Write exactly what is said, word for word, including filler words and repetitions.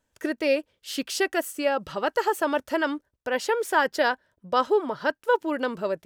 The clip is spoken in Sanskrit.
कृते शिक्षकस्य भवतः समर्थनं, प्रशंसा च बहु महत्त्वपूर्णं भवति।